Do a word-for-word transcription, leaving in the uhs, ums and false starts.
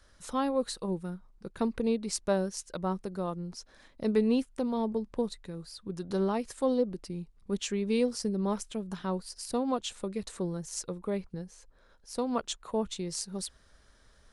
Fireworks over, the company dispersed about the gardens and beneath the marble porticos with the delightful liberty which reveals in the master of the house so much forgetfulness of greatness, so much courteous hospitality.